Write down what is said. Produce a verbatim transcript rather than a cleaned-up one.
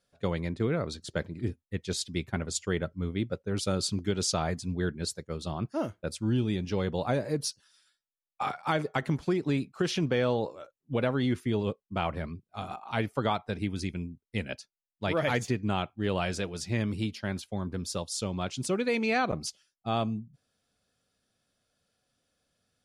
going into it. I was expecting it just to be kind of a straight up movie, but there's uh, some good asides and weirdness that goes on. Huh. That's really enjoyable. I it's I I, I completely Christian Bale. Whatever you feel about him, uh, I forgot that he was even in it. Like right. I did not realize it was him. He transformed himself so much, and so did Amy Adams. Um,